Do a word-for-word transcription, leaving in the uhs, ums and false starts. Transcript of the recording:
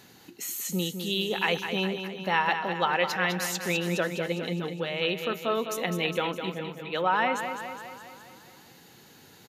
sneaky. I think that a lot of times screens are getting in the way for folks and they don't even realize